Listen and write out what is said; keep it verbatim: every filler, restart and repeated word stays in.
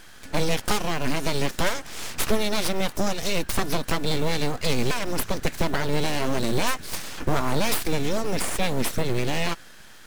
اللي قرر هذا اللقاء شكون ينجم يقول ايه تفضل قبل الوالي وايه لا مشكلتك تبع الولاية ولا لا، وعلاش لليوم مش ساوي في الولاية